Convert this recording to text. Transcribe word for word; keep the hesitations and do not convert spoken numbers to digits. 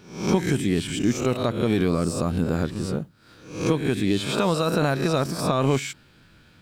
Çok kötü geçmişti. üç dört dakika veriyorlardı sahnede herkese. Çok kötü geçmişti ama zaten herkes artık sarhoş